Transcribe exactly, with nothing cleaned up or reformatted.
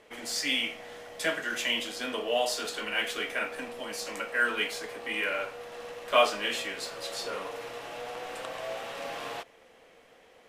You can see temperature changes in the wall system and actually kind of pinpoint some air leaks that could be uh, causing issues. So.